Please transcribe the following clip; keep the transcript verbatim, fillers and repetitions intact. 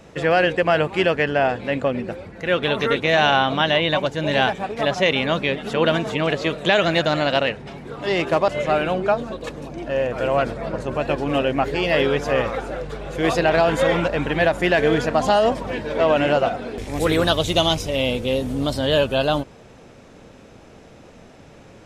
Llevar el tema de los kilos, que es la, la incógnita. Creo que lo que te queda mal ahí es la cuestión de la, de la serie, ¿no? Que seguramente si no hubiera sido claro candidato a ganar la carrera. Sí, capaz se sabe nunca, eh, pero bueno, por supuesto que uno lo imagina y hubiese, si hubiese largado en, segunda, en primera fila que hubiese pasado, pero bueno, ya está. Juli, una cosita más, eh, que más allá de lo que hablamos.